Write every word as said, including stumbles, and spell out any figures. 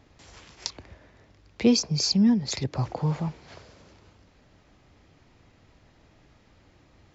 песни семена слепакова